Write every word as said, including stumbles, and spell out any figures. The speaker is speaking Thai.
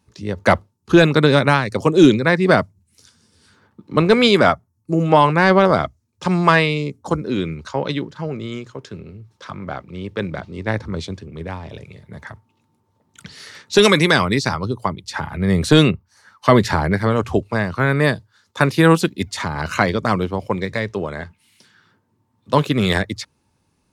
เทียบกับเพื่อนก็ได้กับคนอื่นก็ได้ที่แบบมันก็มีแบบมุมมองได้ว่าแบบทำไมคนอื่นเขาอายุเท่านี้เขาถึงทำแบบนี้เป็นแบบนี้ได้ทำไมฉันถึงไม่ได้อะไรเงี้ยนะครับซึ่งก็เป็นที่มาของที่สามก็คือความอิจฉานั่นเองซึ่งความอิจฉาเนี่ยทำให้เราทุกข์มากเพราะฉะนั้นเนี่ยทันทีเรารู้สึกอิจฉาใครก็ตามโดยเฉพาะคนใกล้ๆตัวนะต้องคิดอย่างนี้ฮะอิจฉา